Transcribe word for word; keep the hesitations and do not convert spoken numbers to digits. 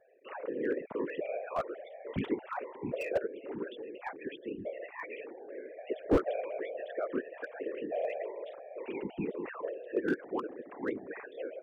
pioneering photographers using high-fidelity cameras to capture scenes in action. His work rediscovered the convincing angles, and he is now considered one of the great masters